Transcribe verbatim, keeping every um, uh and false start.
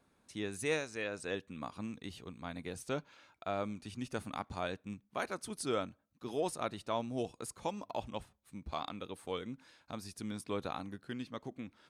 hier sehr, sehr selten machen, ich und meine Gäste, ähm, dich nicht davon abhalten, weiter zuzuhören. Großartig, Daumen hoch. Es kommen auch noch ein paar andere Folgen, haben sich zumindest Leute angekündigt. Mal gucken,